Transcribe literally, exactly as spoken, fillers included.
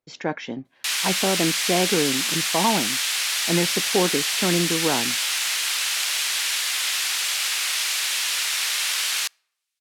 destruction, I saw them staggering and falling, and their supporters turning to run.